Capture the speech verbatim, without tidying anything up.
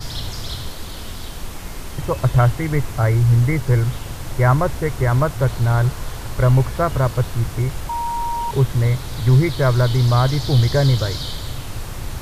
उन्नीस सौ अठासी ਵਿੱਚ ਆਈ ਹਿੰਦੀ ਫਿਲਮ ਕਿਆਮਤ ਸੇ ਕਿਆਮਤ ਤੱਕ ਨਾਲ ਪ੍ਰਮੁੱਖਤਾ ਪ੍ਰਾਪਤ ਕੀਤੀ। ਉਸਨੇ ਜੂਹੀ ਚਾਵਲਾ ਦੀ ਮਾਂ ਦੀ ਭੂਮਿਕਾ ਨਿਭਾਈ।